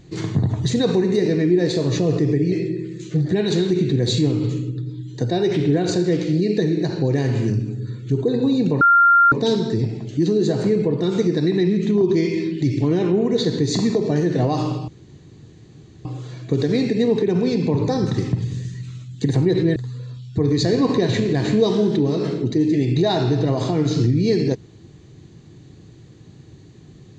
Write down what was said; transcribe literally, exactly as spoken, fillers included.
Es una política que Memir ha desarrollado este periodo, un plan nacional de escrituración. Tratar de escriturar cerca de quinientas viviendas por año, lo cual es muy importante y es un desafío importante que también Memir tuvo que disponer rubros específicos para este trabajo. Pero también entendemos que era muy importante que las familias tuvieran, porque sabemos que la ayuda mutua, ustedes tienen claro, ustedes trabajaron en sus viviendas,